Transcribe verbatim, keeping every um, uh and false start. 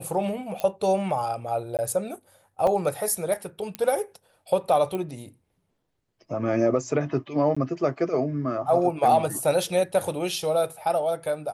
افرمهم وحطهم مع مع السمنه. اول ما تحس ان ريحه التوم طلعت، حط على طول الدقيق. تمام، يعني بس ريحة التوم أول ما تطلع كده أقوم اول حاطط ما اه ما كام. تستناش ان هي تاخد وش ولا تتحرق ولا الكلام ده.